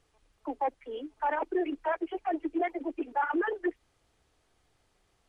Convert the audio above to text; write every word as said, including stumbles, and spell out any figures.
cu copii care au prioritate și asta înțeleg cu timp, dar am